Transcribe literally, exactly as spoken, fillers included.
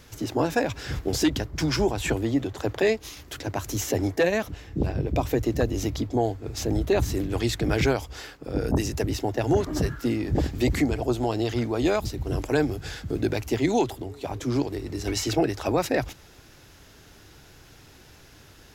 investissement à faire. On sait qu'il y a toujours à surveiller de très près toute la partie sanitaire, la, le parfait état des équipements euh, sanitaires, c'est le risque majeur euh, des établissements thermaux. Ça a été vécu malheureusement à Néry ou ailleurs, c'est qu'on a un problème euh, de bactéries ou autres. Donc il y aura toujours des, des investissements et des travaux à faire.